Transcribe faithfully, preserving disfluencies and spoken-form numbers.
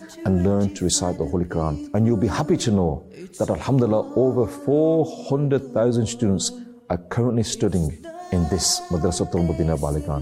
and learn to recite the Holy Quran. And you'll be happy to know that Alhamdulillah, over four hundred thousand students are currently studying in this Madrasatul Madinah Baligan.